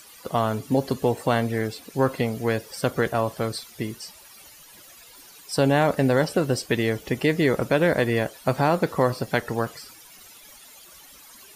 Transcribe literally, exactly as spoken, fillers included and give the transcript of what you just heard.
on multiple flangers working with separate L F O beats. So now in the rest of this video to give you a better idea of how the chorus effect works.